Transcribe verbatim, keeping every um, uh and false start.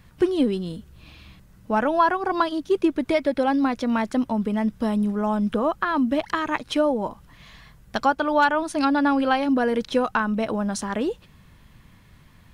bengi wingi. Warung-warung Remang iki dibedhek dodolan macem-macem ombenan banyu londo ambek arak Jawa. Teko telu warung sing ana nang wilayah Balerejo ambek Wonosari